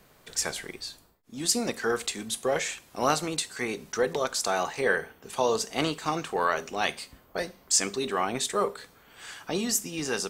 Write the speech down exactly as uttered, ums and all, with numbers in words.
Accessories. Using the Curved Tubes brush allows me to create dreadlock style hair that follows any contour I'd like by simply drawing a stroke. I use these as a